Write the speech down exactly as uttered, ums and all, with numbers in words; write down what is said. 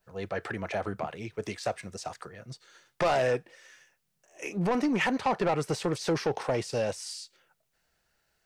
by pretty much everybody, with the exception of the South Koreans. But one thing we hadn't talked about is the sort of social crisis